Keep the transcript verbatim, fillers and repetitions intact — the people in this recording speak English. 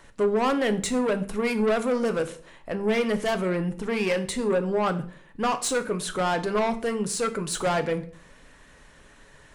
The one and two and three, whoever liveth, and reigneth ever in three and two and one, not circumscribed, and all things circumscribing.